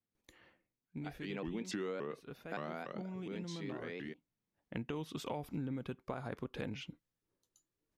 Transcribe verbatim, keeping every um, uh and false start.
You know, we went to a, is effective uh, only in a minority, and dose is often limited by hypotension.